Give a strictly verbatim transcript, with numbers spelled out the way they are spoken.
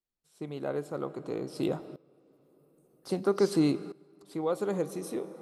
similares a lo que te decía. Siento que si, si voy a hacer ejercicio,